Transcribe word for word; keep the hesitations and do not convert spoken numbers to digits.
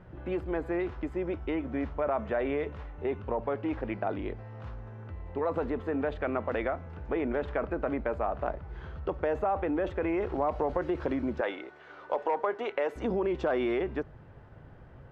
तीस में से किसी भी एक द्वीप पर आप जाइए, एक प्रॉपर्टी खरीद डालिए। थोड़ा सा जेब से इन्वेस्ट करना पड़ेगा, भाई इन्वेस्ट करते तभी पैसा आता है। तो पैसा आप इन्वेस्ट करिए, वहाँ प्रॉपर्टी खरीदनी चाहिए और प्रॉपर्टी ऐसी होनी चाहिए जिस